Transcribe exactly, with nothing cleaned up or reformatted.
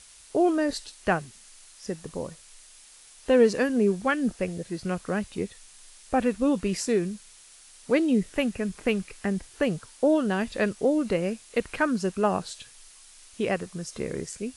"Almost done," said the boy. "There is only one thing that is not right yet, but it will be soon. When you think and think and think all night and all day, it comes at last," he added mysteriously.